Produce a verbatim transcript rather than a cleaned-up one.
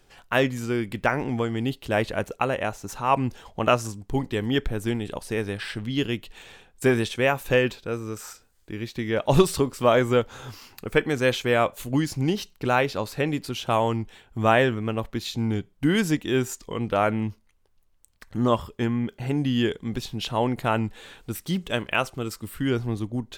All diese Gedanken wollen wir nicht gleich als allererstes haben und das ist ein Punkt, der mir persönlich auch sehr, sehr schwierig, sehr, sehr schwer fällt. Das ist die richtige Ausdrucksweise. Es fällt mir sehr schwer, frühs nicht gleich aufs Handy zu schauen, weil wenn man noch ein bisschen dösig ist und dann noch im Handy ein bisschen schauen kann, das gibt einem erstmal das Gefühl, dass man so gut